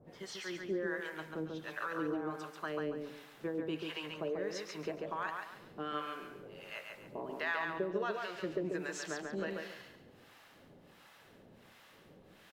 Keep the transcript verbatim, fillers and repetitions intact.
history here in the first and early rounds of playing very big hitting players who can get hot, um, falling down. There's a lot of things in this mess, but